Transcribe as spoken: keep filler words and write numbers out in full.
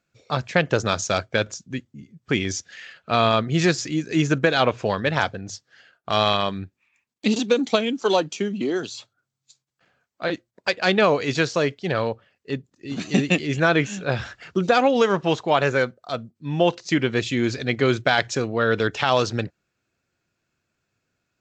Uh, Trent does not suck. That's the please. Um, he's just he's, he's a bit out of form. It happens. Um, he's been playing for like two years. I I, I know. It's just like, you know, it. it he's not. Uh, that whole Liverpool squad has a, a multitude of issues, and it goes back to where their talisman